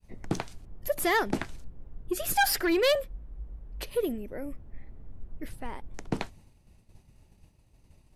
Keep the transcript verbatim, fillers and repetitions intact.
What's that sound? Is he still screaming? You're kidding me, bro. You're fat.